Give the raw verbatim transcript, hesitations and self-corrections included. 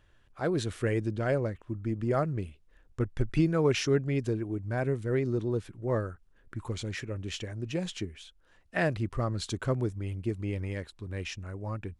I was afraid the dialect would be beyond me, but Peppino assured me that it would matter very little if it were, because I should understand the gestures, and he promised to come with me and give me any explanation I wanted.